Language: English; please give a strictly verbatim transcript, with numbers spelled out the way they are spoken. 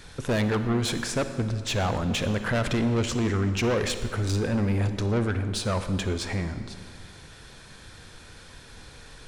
With anger, Bruce accepted the challenge, and the crafty English leader rejoiced because his enemy had delivered himself into his hands.